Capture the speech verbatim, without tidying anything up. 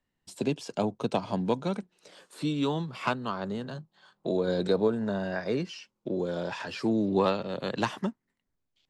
ستريبس أو قطع همبرجر. في يوم حنوا علينا وجابوا لنا عيش وحشوه لحمة،